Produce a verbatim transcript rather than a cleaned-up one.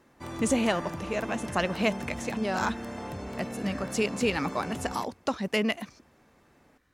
Niin se helpotti hirveästi, että saa niinku hetkeksi jättää. Että niinku, et siinä, siinä mä koen, että se auttoi. Että ei ne...